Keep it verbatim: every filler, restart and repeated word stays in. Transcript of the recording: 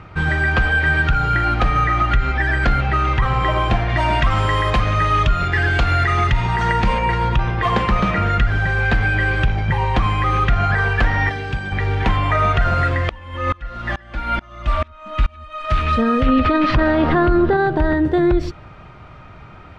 这一张晒烫的板凳。